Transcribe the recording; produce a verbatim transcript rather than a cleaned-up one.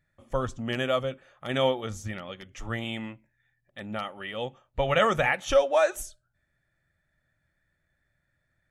first minute of it. I know it was, you know, like a dream and not real. But whatever that show was,